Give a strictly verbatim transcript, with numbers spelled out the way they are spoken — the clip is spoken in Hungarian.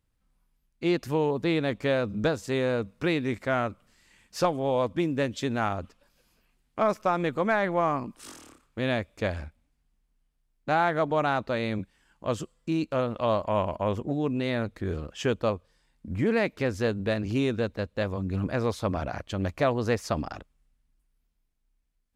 Itt volt, énekelt, beszélt, prédikált, szavalt, mindent csinált. Aztán, mikor megvan, pff, minek kell. Drága barátaim, az, a, a, a, az Úr nélkül, sőt a gyülekezetben hirdetett evangélium, ez a szamárácson, meg kell hozzá egy szamár.